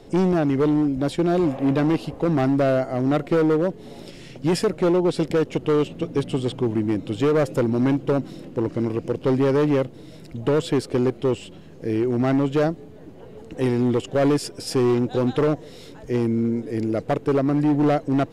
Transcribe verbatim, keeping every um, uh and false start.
I N A a nivel nacional, I N A México, manda a un arqueólogo, y ese arqueólogo es el que ha hecho todos estos descubrimientos. Lleva hasta el momento, por lo que nos reportó el día de ayer, doce esqueletos eh, humanos ya, en los cuales se encontró en, en la parte de la mandíbula una